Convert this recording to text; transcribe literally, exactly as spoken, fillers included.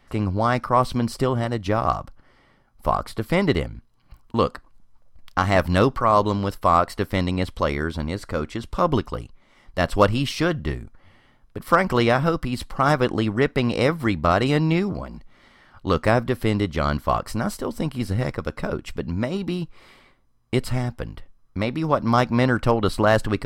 asking why Crossman still had a job. Fox defended him. Look, I have no problem with Fox defending his players and his coaches publicly. That's what he should do. But frankly, I hope he's privately ripping everybody a new one. Look, I've defended John Fox, and I still think he's a heck of a coach, but maybe it's happened. Maybe what Mike Minter told us last week